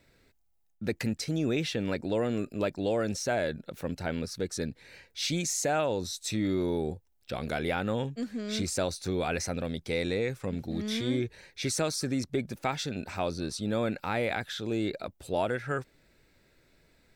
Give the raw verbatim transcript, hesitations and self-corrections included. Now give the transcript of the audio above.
the continuation, like Lauren, like Lauren said from Timeless Vixen, she sells to John Galliano. Mm-hmm. She sells to Alessandro Michele from Gucci. Mm-hmm. She sells to these big fashion houses, you know, and I actually applauded her.